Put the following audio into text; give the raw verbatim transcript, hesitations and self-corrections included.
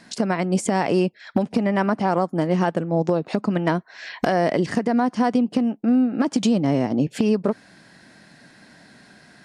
المجتمع النسائي ممكن أننا ما تعرضنا لهذا الموضوع بحكم أن الخدمات هذه يمكن ما تجينا يعني في